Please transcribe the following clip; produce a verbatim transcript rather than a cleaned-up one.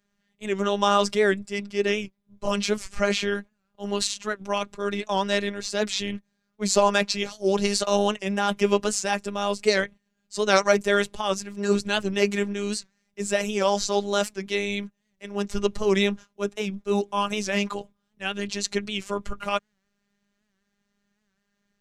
And even though Myles Garrett did get a bunch of pressure, almost stripped Brock Purdy on that interception, we saw him actually hold his own and not give up a sack to Myles Garrett. So that right there is positive news. Now the negative news is that he also left the game and went to the podium with a boot on his ankle. Now that just could be for precaution.